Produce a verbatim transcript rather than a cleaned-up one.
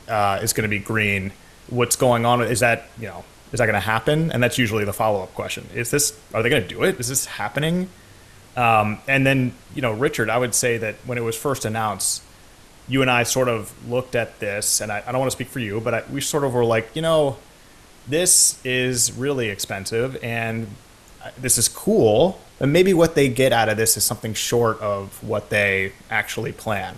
uh, is going to be green. What's going on? Is that, you know, is that going to happen? And that's usually the follow-up question. Is this, are they going to do it? Is this happening? Um, and then, you know, Richard, I would say that when it was first announced, you and I sort of looked at this, and I, I don't want to speak for you, but I, we sort of were like, you know, this is really expensive and this is cool. And maybe what they get out of this is something short of what they actually plan.